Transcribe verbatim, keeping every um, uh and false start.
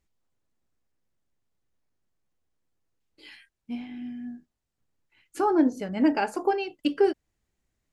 ねえ、そうなんですよね。なんかあそこに行く